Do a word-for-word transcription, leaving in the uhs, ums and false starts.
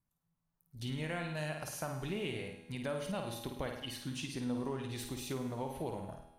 Генеральная Ассамблея не должна выступать исключительно в роли дискуссионного форума.